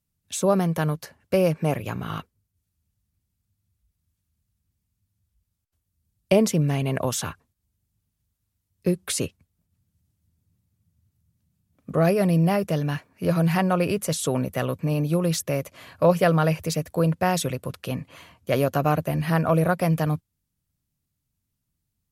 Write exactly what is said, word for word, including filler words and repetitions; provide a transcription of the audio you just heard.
Suomentanut P. Merjamaa. Ensimmäinen osa. Yksi. Brianin näytelmä, johon hän oli itse suunnitellut niin julisteet, ohjelmalehtiset kuin pääsyliputkin, ja jota varten hän oli rakentanut